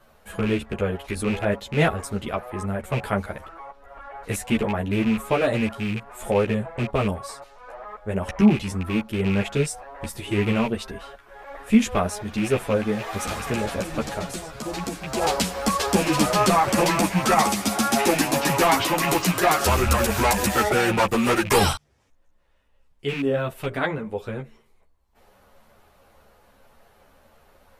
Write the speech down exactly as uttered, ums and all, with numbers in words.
Fröhlich bedeutet Gesundheit mehr als nur die Abwesenheit von Krankheit. Es geht um ein Leben voller Energie, Freude und Balance. Wenn auch du diesen Weg gehen möchtest, bist du hier genau richtig. Viel Spaß mit dieser Folge des Aus dem F F Podcasts. In der vergangenen Woche